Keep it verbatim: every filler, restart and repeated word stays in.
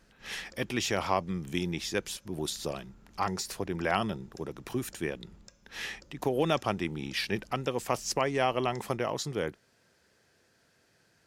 Etliche haben wenig Selbstbewusstsein, Angst vor dem Lernen oder geprüft werden. Die Corona-Pandemie schnitt andere fast zwei Jahre lang von der Außenwelt.